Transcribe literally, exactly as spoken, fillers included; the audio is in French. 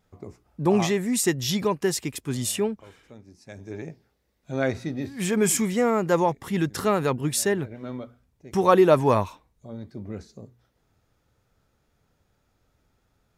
Donc j'ai vu cette gigantesque exposition. Je me souviens d'avoir pris le train vers Bruxelles pour aller la voir.